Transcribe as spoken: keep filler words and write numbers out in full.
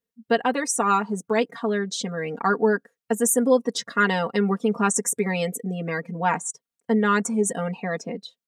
but others saw his bright-colored, shimmering artwork as a symbol of the Chicano and working-class experience in the American West, a nod to his own heritage.